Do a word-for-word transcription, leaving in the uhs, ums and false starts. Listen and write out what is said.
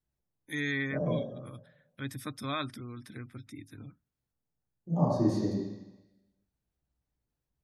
E boh, avete fatto altro oltre le partite, no? No, sì, sì.